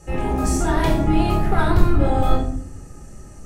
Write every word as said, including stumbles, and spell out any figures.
Inside me crumble.